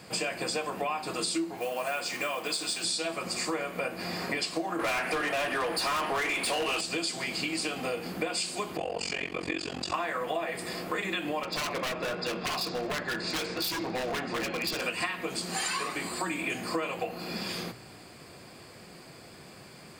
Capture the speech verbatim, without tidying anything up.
Tech has ever brought to the Super Bowl, and as you know, this is his seventh trip, and his quarterback, thirty-nine-year-old Tom Brady, told us this week he's in the best football shape of his entire life. Brady didn't want to talk about that uh, possible record fifth the Super Bowl ring for him, but he said if it happens, it'll be pretty incredible.